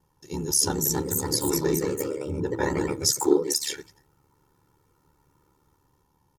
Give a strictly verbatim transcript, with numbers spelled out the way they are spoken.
in the San Benito Consolidated Independent School District.